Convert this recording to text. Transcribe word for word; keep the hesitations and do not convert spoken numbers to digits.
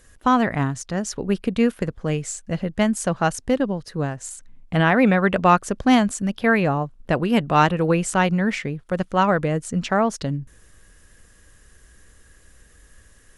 Father asked us what we could do for the place that had been so hospitable to us, and I remembered a box of plants in the carryall that we had bought at a wayside nursery for the flower beds in Charleston.